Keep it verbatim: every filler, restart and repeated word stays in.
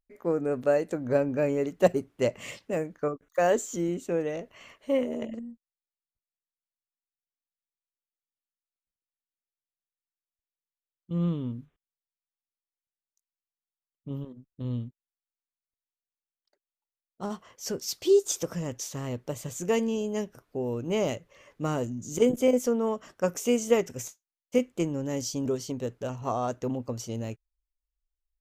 このバイトガンガンやりたいって。なんかおかしい、それ。へえ。うん。うん。うん。あ、そう、スピーチとかだとさ、やっぱさすがになんかこうね、まあ全然その学生時代とか接点のない新郎新婦だったら、はあって思うかもしれない。